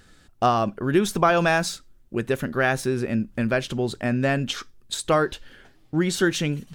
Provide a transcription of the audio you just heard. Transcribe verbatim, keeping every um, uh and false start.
um, reduce the biomass with different grasses and, and vegetables, and then tr- start researching